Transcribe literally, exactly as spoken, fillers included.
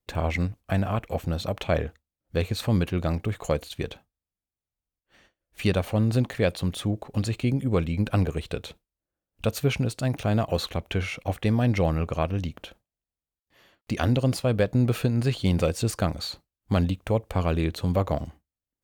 Etagen eine Art offenes Abteil, welches vom Mittelgang durchkreuzt wird. Vier davon sind quer zum Zug und sich gegenüberliegend angerichtet. Dazwischen ist ein kleiner Ausklapptisch, auf dem mein Journal gerade liegt. Die anderen zwei Betten befinden sich jenseits des Ganges. Man liegt dort parallel zum Waggon.